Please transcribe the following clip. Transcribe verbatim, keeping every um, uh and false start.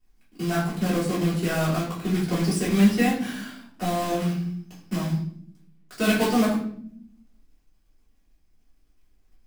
nákupné rozhodnutia ako keby v tomto segmente, um, no, ktoré potom ako